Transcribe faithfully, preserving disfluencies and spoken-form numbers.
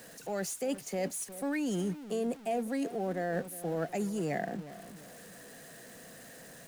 or steak tips free in every order for a year.